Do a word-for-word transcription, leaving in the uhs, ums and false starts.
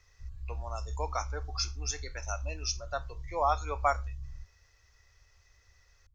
Το μοναδικό καφέ που ξυπνούσε και πεθαμένους μετά από το πιο άγριο πάρτι.